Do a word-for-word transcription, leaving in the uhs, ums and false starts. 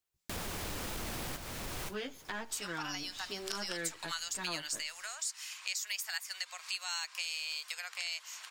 Para el ayuntamiento de ocho coma dos millones de euros. Es una instalación deportiva que yo creo que